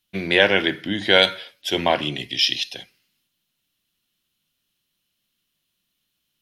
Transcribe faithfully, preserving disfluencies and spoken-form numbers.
mehrere Bücher zur Marinegeschichte.